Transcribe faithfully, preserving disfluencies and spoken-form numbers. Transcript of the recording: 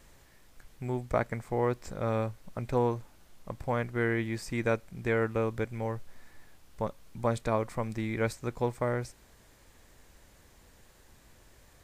move back and forth uh, until a point where you see that they're a little bit more bu bunched out from the rest of the coal fires.